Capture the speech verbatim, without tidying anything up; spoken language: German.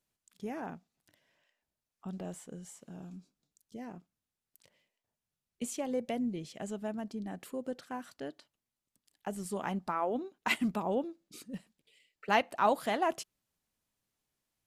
Ja, und das ist, ähm, ja, ist ja lebendig. Also wenn man die Natur betrachtet, also so ein Baum, ein Baum bleibt auch relativ